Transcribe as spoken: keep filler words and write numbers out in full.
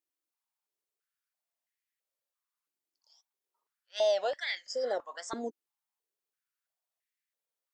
Eh, voy con el chino porque son muy...